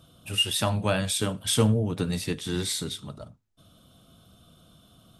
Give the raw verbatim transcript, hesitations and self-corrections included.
就是相关生生物的那些知识什么的。